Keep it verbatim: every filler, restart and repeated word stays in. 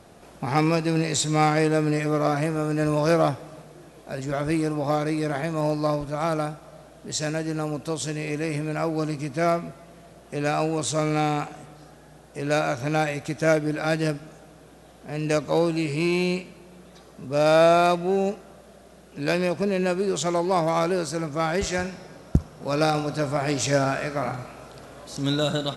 محمد بن إسماعيل بن إبراهيم بن المغيرة الجعفي البخاري رحمه الله تعالى بسندنا متصل إليه من أول كتاب إلى أن وصلنا إلى أثناء كتاب الأدب عند قوله باب لم يكن النبي صلى الله عليه وسلم فاحشا ولا متفحشا. اقرأ. بسم الله الرحمن